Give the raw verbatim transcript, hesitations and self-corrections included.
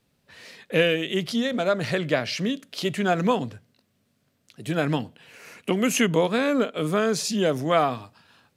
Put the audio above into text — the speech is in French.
euh, et qui est Madame Helga Schmidt, qui est une Allemande. Est une Allemande. Donc M. Borrell va ainsi avoir